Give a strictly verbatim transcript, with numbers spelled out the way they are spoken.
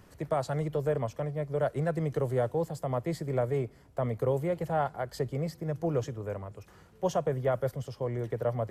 χτυπάς, ανοίγει το δέρμα σου, κάνει μια εκδορά. Είναι αντιμικροβιακό, θα σταματήσει δηλαδή τα μικρόβια και θα ξεκινήσει την επούλωση του δέρματος. Πόσα παιδιά πέφτουν στο σχολείο και τραυματίζονται.